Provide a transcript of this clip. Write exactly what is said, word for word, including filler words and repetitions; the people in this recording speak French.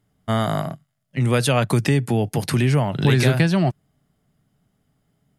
un, une voiture à côté pour, pour tous les jours. Pour les, les gars, occasions.